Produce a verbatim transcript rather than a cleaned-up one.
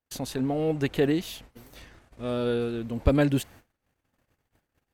essentiellement décalé. Euh, donc pas mal de